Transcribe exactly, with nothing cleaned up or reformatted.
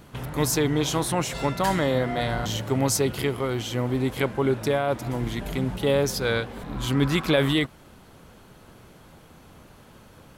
Quand c'est mes chansons, je suis content, mais, mais j'ai commencé à écrire, j'ai envie d'écrire pour le théâtre, donc j'écris une pièce. Je me dis que la vie est